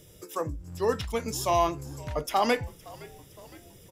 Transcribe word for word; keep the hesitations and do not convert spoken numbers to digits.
from George Clinton's song Atomic